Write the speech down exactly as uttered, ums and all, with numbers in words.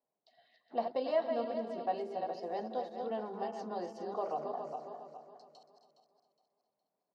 Las peleas no principales en los eventos duran un máximo de cinco rondas.